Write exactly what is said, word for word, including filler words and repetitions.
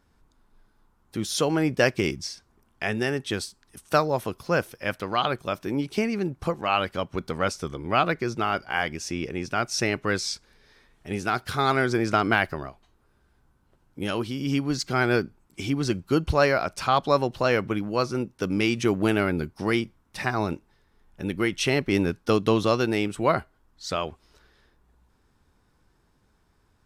through so many decades, and then it just fell off a cliff after Roddick left. And you can't even put Roddick up with the rest of them. Roddick is not Agassi, and he's not Sampras, and he's not Connors, and he's not McEnroe. You know, he, he was kind of, he was a good player, a top-level player, but he wasn't the major winner and the great talent and the great champion that th- those other names were. So